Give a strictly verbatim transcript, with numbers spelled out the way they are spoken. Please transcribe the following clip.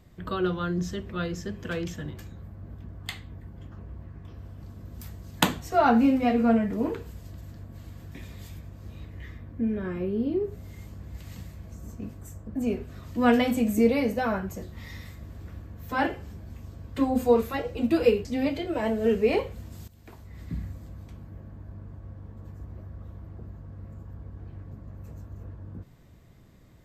పెట్టుకోవాలి once twice thrice అని. So again we are gonna do nine six zero. one nine six zero is the answer for two four five into eight. Do it in manual way.